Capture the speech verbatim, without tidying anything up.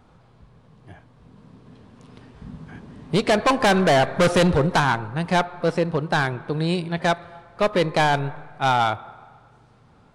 นี่การป้องกันแบบเปอร์เซ็นต์ผลต่างนะครับเปอร์เซ็นต์ผลต่างตรงนี้นะครับก็เป็นการ